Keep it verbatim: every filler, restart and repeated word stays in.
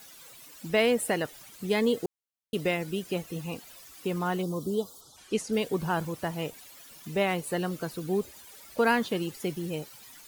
बै self यानी की बै भी कहते हैं कि माल मुबीह इसमें उधार होता है। बै सलम का सबूत कुरान शरीफ से भी है।